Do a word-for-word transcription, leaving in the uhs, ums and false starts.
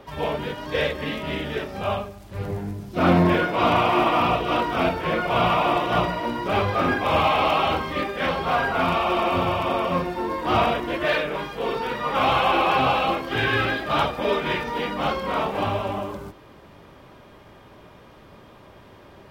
степи и леса. Запевала, запевала, Закарпатье пел народ. А теперь он служит братьям на Курильских островах.